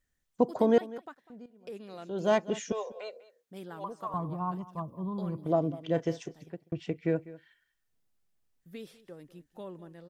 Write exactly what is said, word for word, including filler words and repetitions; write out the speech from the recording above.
Bu konuya özellikle şu bir bir alet var. Onunla yapılan bir pilates çok dikkatimi çekiyor.